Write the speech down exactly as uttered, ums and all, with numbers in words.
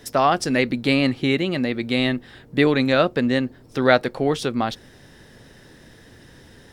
thoughts, and they began hitting, and they began building up, and then throughout the course of my